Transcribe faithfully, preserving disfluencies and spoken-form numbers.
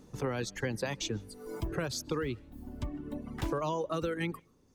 Authorized transactions, press three. For all other inquiries,